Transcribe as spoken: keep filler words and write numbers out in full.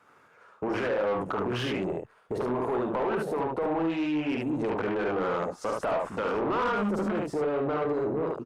уже как бы жизни. Если мы ходим по улицам, то мы видим примерно состав даже у нас, так сказать, народа, ну,